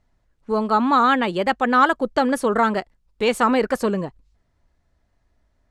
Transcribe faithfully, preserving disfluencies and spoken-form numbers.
உங்க அம்மா நான் எதை பண்ணாலும் குத்தம்னு சொல்றாங்க. பேசாம இருக்க சொல்லுங்க.